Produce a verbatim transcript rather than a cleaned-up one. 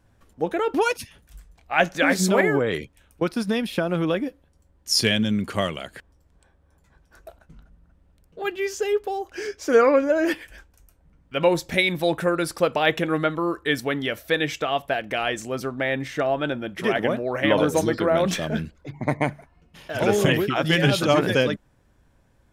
Look it up. What? I, I swear. No way. What's his name? Shauna who like it? Shannon Karlak. What'd you say, Paul? So the most painful Curtis clip I can remember is when you finished off that guy's Lizardman Shaman and the Dragon Warhammers on the ground. I oh, finished off that. Like